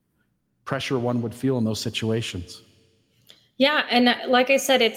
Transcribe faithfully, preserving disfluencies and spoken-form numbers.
pressure one would feel in those situations. Yeah. And like I said, it's